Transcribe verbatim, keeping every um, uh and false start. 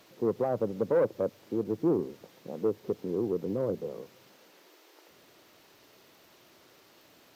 to apply for the divorce, but she had refused. Now, this Kit knew would annoy Bill.